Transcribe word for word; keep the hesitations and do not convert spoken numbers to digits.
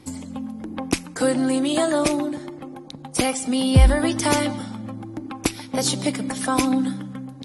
Couldn't leave me alone. Text me every time that you pick up the phone.